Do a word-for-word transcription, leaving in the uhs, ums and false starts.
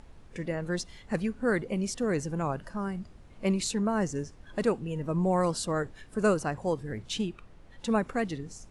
Doctor Danvers, have you heard any stories of an odd kind? Any surmises? I don't mean of a moral sort, for those I hold very cheap. To my prejudice,